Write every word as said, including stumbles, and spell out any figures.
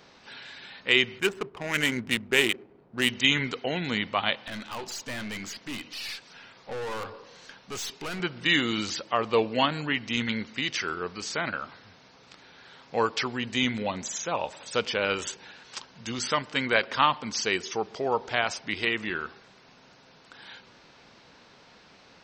A disappointing debate redeemed only by an outstanding speech. Or, the splendid views are the one redeeming feature of the center. Or to redeem oneself, such as do something that compensates for poor past behavior.